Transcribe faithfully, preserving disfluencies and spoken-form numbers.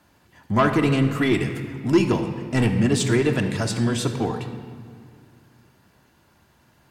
marketing and creative, legal and administrative and customer support,